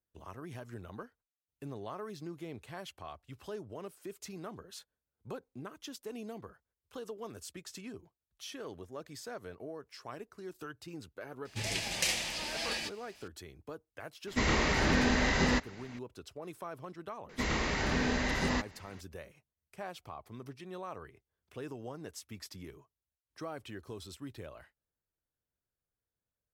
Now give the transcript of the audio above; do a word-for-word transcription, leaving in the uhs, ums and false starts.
Lottery have your number? In the lottery's new game Cash Pop, you play one of fifteen numbers. But not just any number. Play the one that speaks to you. Chill with Lucky seven or try to clear thirteen's bad reputation. I personally like thirteen, but that's just one that can win you up to twenty-five hundred dollars. Five times a day. Cash Pop from the Virginia Lottery. Play the one that speaks to you. Drive to your closest retailer.